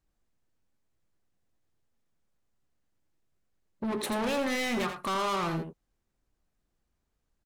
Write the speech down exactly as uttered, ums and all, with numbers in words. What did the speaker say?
어, 저희는 약간